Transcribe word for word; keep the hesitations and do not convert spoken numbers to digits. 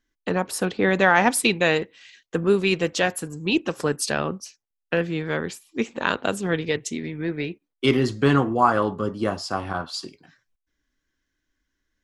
an episode here or there. I have seen the the movie The Jetsons Meet the Flintstones. I don't know if you've ever seen that. That's a pretty good T V movie. It has been a while, but yes, I have seen it.